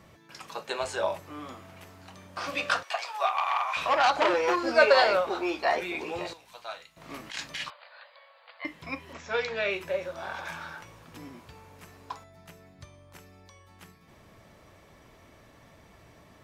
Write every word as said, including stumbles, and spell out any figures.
買ってますよ。うん。首硬いわ。ほらこれ首硬いの。首痛い。首ものすごく硬い。うん。それが痛いわ。